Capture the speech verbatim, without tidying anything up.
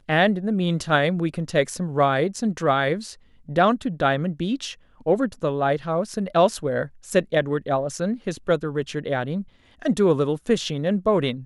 And in the meantime, we can take some rides and drives down to Diamond Beach, over to the lighthouse and elsewhere, said Edward Ellison, his brother Richard adding, and do a little fishing and boating.